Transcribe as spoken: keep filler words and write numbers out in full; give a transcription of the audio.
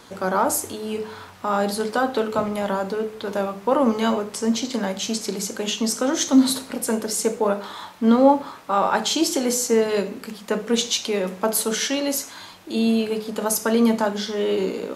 раз, и результат только меня радует, тогда как поры у меня вот значительно очистились. Я, конечно, не скажу, что на сто процентов все поры, но очистились, какие-то прыщички подсушились, и какие-то воспаления также